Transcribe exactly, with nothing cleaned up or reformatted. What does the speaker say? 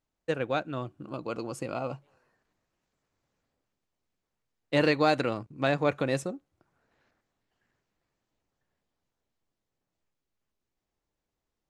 R cuatro, no, no me acuerdo cómo se llamaba. R cuatro, ¿vas a jugar con eso?